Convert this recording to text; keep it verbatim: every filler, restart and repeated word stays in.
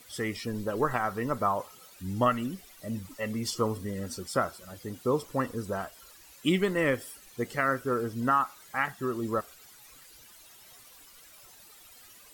conversation that we're having about money and, and these films being a success. And I think Phil's point is that even if the character is not accurately represented,